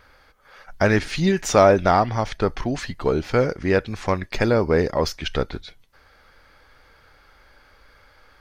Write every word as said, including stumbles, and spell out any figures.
Eine Vielzahl namhafter Profigolfer werden von Callaway ausgestattet.